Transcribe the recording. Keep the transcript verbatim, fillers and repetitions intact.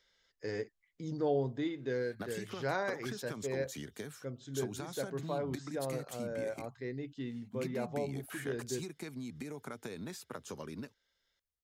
euh, inondé de, de gens et ça fait, comme tu l'as dit, ça peut faire aussi en, euh, entraîner qu'il va y avoir beaucoup de... de...